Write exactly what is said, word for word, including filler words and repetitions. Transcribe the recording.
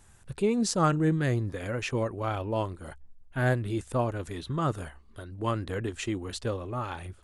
The king's son remained there a short while longer, and he thought of his mother, and wondered if she were still alive.